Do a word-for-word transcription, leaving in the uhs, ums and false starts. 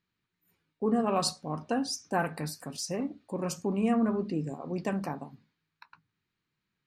Una de les portes, d'arc escarser, corresponia a una botiga, avui tancada.